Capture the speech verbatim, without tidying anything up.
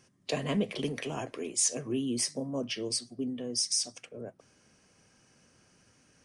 Dynamic link libraries are reusable modules of Windows software.